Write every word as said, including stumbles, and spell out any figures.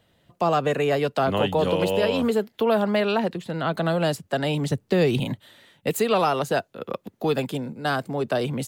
palaveria, jotain no kokoontumista. Joo. Ja ihmiset, tuleehan meidän lähetyksen aikana yleensä tänne ihmiset töihin. Että sillä lailla sä kuitenkin näet muita ihmis,